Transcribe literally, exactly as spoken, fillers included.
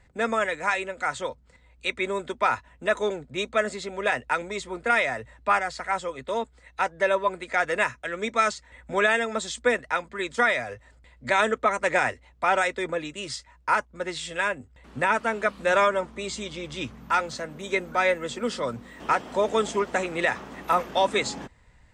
ng mga naghain ng kaso. Ipinunto pa na kung di pa nasisimulan ang mismong trial para sa kasong ito at dalawang dekada na ang lumipas mula nang masuspend ang pre-trial, gaano pa katagal para ito'y malitis at madesisyonan. Natanggap na raw ng P C G G ang Sandigan Bayan Resolution at kokonsultahin nila ang Office